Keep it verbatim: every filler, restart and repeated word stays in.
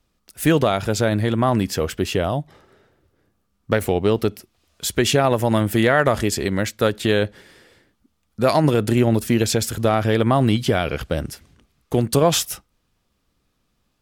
Veel dagen zijn helemaal niet zo speciaal. Bijvoorbeeld het speciale van een verjaardag is immers dat je de andere driehonderdvierenzestig dagen helemaal niet jarig bent. Contrast